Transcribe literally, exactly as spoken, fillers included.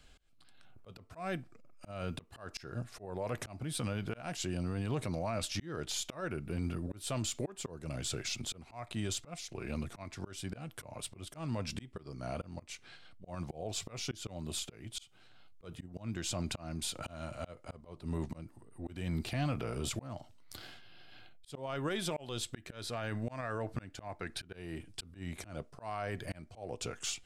But the Pride uh, departure for a lot of companies, and it actually, and when you look in the last year, it started in, with some sports organizations, and hockey especially, and the controversy that caused. But it's gone much deeper than that and much more involved, especially so in the States. But you wonder sometimes uh, about the movement within Canada as well. So I raise all this because I want our opening topic today to be kind of pride and politics.